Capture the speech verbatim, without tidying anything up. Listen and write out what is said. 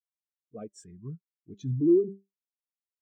lightsaber, which is blue and